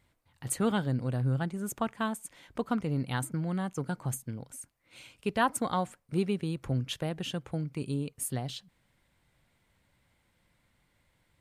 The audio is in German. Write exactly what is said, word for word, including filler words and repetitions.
Als Hörerin oder Hörer dieses Podcasts bekommt ihr den ersten Monat sogar kostenlos. Geht dazu auf w w w punkt schwäbische punkt de slash